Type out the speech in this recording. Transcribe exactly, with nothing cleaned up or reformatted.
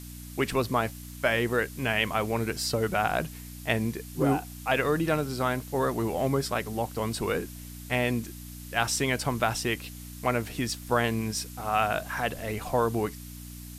which was my favorite name. I wanted it so bad. And we right. were, I'd already done a design for it. We were almost like locked onto it. And our singer, Tom Vasic, one of his friends uh, had a horrible